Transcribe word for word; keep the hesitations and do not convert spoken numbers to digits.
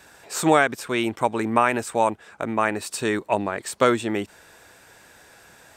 somewhere between probably minus one and minus two on my exposure meter.